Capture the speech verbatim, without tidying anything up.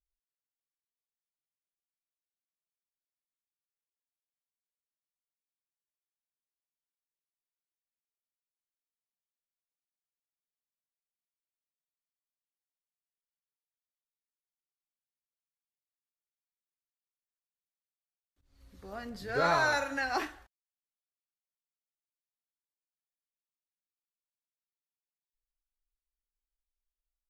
Buongiorno!